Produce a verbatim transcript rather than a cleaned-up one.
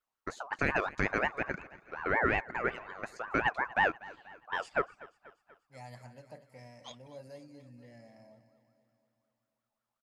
يعني حضرتك آه، اللي هو زي ال-